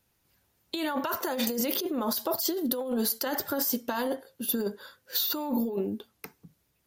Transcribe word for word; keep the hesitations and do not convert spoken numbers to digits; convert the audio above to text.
Il en partage les équipements sportifs dont le stade principal, The Showground.